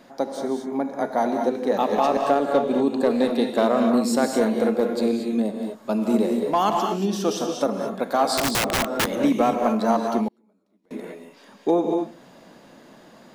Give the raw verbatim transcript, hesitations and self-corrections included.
तक स्वरूप मध्य अकाली दल के आपातकाल का विरोध करने के कारण मीसा के अंतर्गत जेल में बंदी रहे। मार्च उन्नीस सौ सत्तर में प्रकाश सिंह पहली बार पंजाब के मुख्यमंत्री बने। वो